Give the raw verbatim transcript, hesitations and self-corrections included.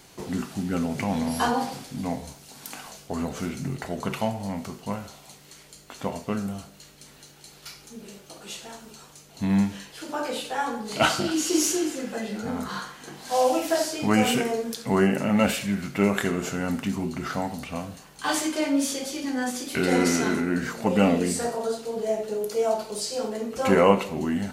Du coup, bien longtemps, non. Ah bon? Non. Oh, j'en fais de trois ou quatre ans, à peu près. Tu te rappelles, là? Il faut que je parle. Hmm. Je faut pas que je parle. Si, si, si, c'est pas gênant. Oh oui, facile oui, quand même. Oui, un instituteur qui avait fait un petit groupe de chant comme ça. Ah, c'était l'initiative d'un instituteur, euh, ça? Je crois bien, oui. Ça correspondait un peu au théâtre aussi en même temps. Théâtre, oui.